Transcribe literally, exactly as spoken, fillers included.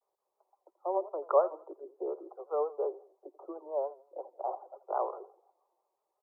I want my garden to be filled with roses, petunias, and vast flowers.